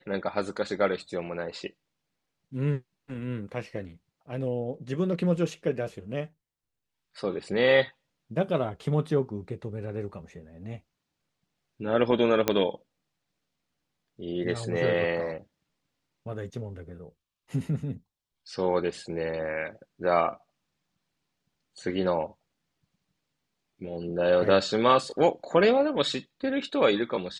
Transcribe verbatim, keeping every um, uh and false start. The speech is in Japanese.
なんか恥ずかしがる必要もないし。うん、うん、うん、確かに。あの、自分の気持ちをしっかり出すよね。そうですね。だから気持ちよく受け止められるかもしれないね。なるほど、なるほど。いいいや、です面白かった。ね。まだ一問だけど。そうですね。じゃあ、次の問題をはい。出します。お、これはでも知ってる人はいるかもし